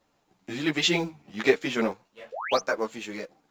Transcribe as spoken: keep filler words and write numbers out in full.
Usually fishing, you get fish or no? Yeah. What type of fish you get?